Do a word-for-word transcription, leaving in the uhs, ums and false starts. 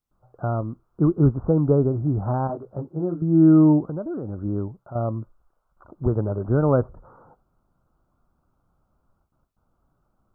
um, it, it was the same day that he had an interview, another interview um, with another journalist.